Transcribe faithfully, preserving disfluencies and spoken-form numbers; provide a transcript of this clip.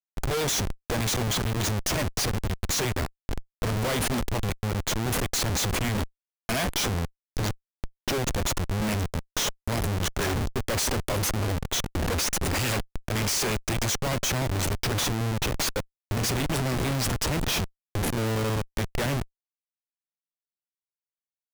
Worse, Dennis also was intense, and you could see that, but away from the public with a terrific sense of humour. And actually, George was the mental, rather was really the best of both worlds, the best of him. And he said, he described Charlie as the choice of Manchester, and he said he was going to ease the tension before the game.